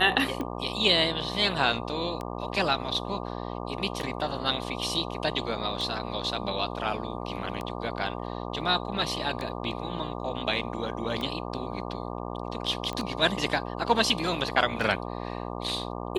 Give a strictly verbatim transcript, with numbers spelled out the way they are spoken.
Ya, iya, maksudnya yang hantu, oke lah maksudku ini cerita tentang fiksi, kita juga nggak usah nggak usah bawa terlalu gimana juga kan. Cuma aku masih agak bingung mengcombine dua-duanya itu gitu. Itu itu gimana sih kak? Aku masih bingung sampai sekarang beneran.